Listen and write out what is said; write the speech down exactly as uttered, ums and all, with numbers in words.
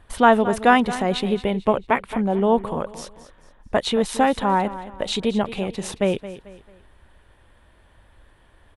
Sliver was going to say she had been brought back from the law courts, but she was so tired that she did not care to speak.